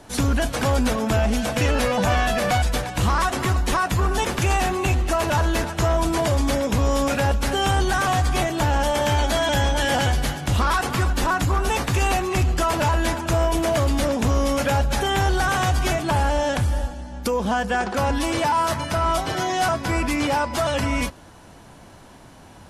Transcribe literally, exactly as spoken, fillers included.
सूरत कोनो माही त्योहार भाग फागुन के निकलल कोनो मुहूर्त लागेला भाग फागुन के निकलल कोनो मुहूर्त लागेला तोहरा गलिया तो अबिरिया बड़ी